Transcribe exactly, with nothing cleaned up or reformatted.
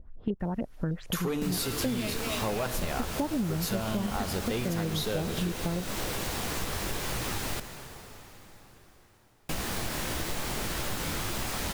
He thought at first that Twin Cities Hoethia return as a daytime service.